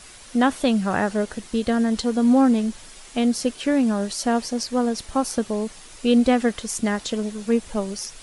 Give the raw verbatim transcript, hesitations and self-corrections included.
Nothing, however, could be done until the morning, and securing ourselves as well as possible, we endeavoured to snatch a little repose.